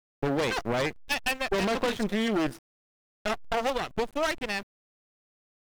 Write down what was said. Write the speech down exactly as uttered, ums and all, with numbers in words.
But wait, right? and, and, well, and my question to you is... Uh, oh, hold on. Before I can answer...